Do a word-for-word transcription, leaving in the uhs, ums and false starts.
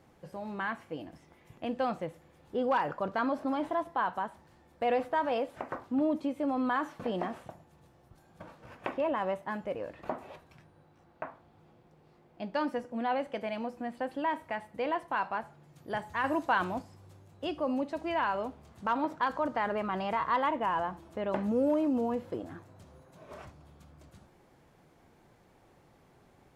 son más finos. Entonces, igual, cortamos nuestras papas, pero esta vez muchísimo más finas que la vez anterior. Entonces, una vez que tenemos nuestras lascas de las papas, las agrupamos y con mucho cuidado vamos a cortar de manera alargada, pero muy muy fina.